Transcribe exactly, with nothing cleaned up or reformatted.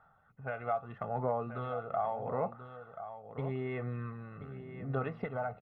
sei arrivato, diciamo, gold a oro, a oro. E, e dovresti arrivare anche